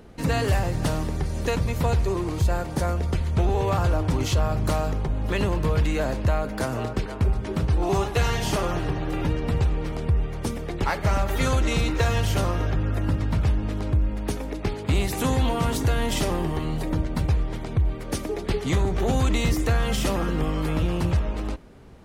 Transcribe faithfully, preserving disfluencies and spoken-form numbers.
The light now, take me for to Shaka. Oh, ala pushaka, me nobody attack. Oh, tension, I can feel the tension. It's too much tension. You put this tension on me.